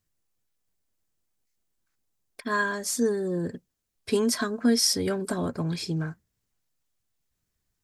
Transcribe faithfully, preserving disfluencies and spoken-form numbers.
它是平常会使用到的东西吗？